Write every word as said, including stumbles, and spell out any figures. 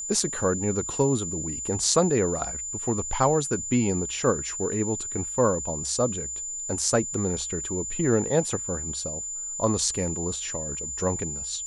This occurred near the close of the week, and Sunday arrived before the powers that be in the church were able to confer upon the subject and cite the minister to appear and answer for himself on the scandalous charge of drunkenness.